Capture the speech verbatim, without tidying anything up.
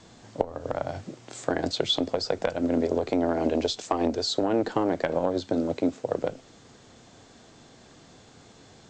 or uh, France or someplace like that, I'm going to be looking around and just find this one comic I've always been looking for, but